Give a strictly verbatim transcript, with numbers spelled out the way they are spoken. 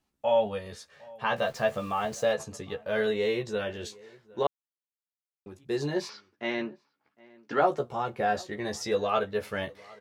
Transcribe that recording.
always had that type of mindset since an early age that I just love with business. And throughout the podcast, you're going to see a lot of different